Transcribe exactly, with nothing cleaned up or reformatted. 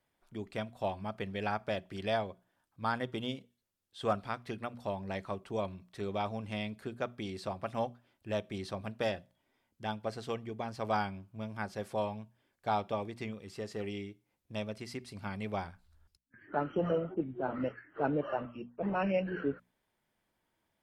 อยู่แคมป์ของมาเป็นเวลาแปดปีแล้วมาในปีนี้ส่วนพักถึกน้ำของไหลเข้าท่วมถือว่ารุนแรงคือกับปีสองพันหกและปีสองพันแปดดังประชาชนอยู่บ้านสว่างเมืองหาดไซฟองกล่าวต่อวิทยุเอเชียเสรีในวันที่สิบสิงหาคมนี้ว่าสามชั่วโมงขึ้นสามเมตรสามเมตรสามสิบมันมาแรงที่สุด